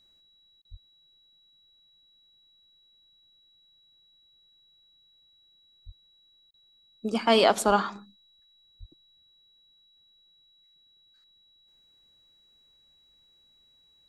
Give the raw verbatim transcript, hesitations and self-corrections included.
دي حقيقة بصراحة.